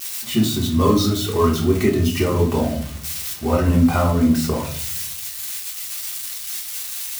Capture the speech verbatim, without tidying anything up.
Just as Moses or as wicked as Jeroboam. What an empowering thought.